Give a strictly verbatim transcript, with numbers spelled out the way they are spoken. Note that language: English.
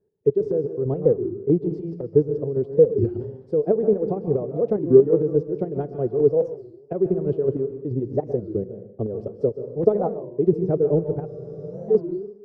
It just says, reminder, agencies are business owners too. Yeah. So everything that we're talking about, you're trying to grow your business, you're trying to maximize your results, everything I'm going to share with you is the exact same thing on the other side. So when we're talking about agencies have their own capacity,